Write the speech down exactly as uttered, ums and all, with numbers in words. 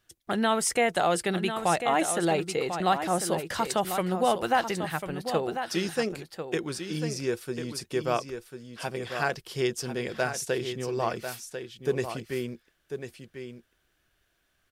And I was scared that I was going to be quite isolated, quite like I was sort of cut off like from the world, but that didn't happen at all. Do you think it was easier for you to give up having had kids and being at that stage in your life than if you'd been than if you'd been